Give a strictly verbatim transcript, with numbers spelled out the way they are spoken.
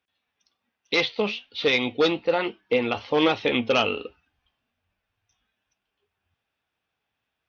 Estos se encuentran en la zona central.